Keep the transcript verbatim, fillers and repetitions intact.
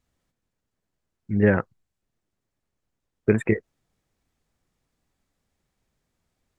Ya, pero es que,